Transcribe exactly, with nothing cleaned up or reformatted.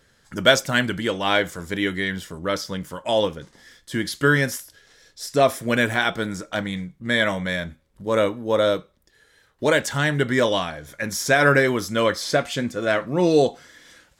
The best time to be alive for video games, for wrestling, for all of it. To experience stuff when it happens. I mean, man, oh man. What a, what a, what a time to be alive. And Saturday was no exception to that rule.